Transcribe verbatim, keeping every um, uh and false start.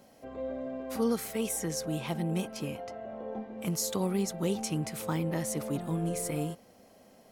full of faces we haven't met yet, and stories waiting to find us if we'd only say,